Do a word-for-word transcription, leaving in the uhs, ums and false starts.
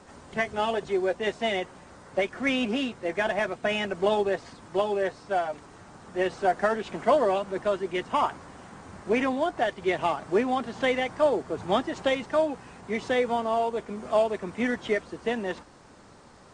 technology with this in it. They create heat. They've got to have a fan to blow this blow this uh, this uh, Curtis controller up because it gets hot. We don't want that to get hot. We want to stay that cold, because once it stays cold, you save on all the com all the computer chips that's in this.